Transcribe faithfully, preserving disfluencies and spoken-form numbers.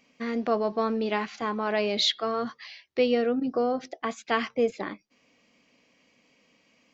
من با بابام میرفتم آرایشگاه، به یارو میگفت از ته بزن.